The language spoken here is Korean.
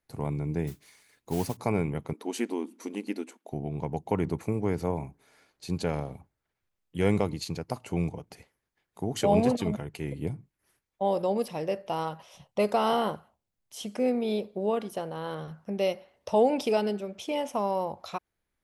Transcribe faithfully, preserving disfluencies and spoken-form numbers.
들어왔는데 그 오사카는 약간 도시도 분위기도 좋고 뭔가 먹거리도 풍부해서 진짜 여행 가기 진짜 딱 좋은 것 같아. 그 혹시 언제쯤 너무너무, 갈 계획이야? 어, 너무 잘 됐다. 내가 지금이 오월이잖아. 근데 더운 기간은 좀 피해서